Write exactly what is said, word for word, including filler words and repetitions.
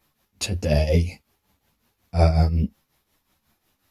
today, um,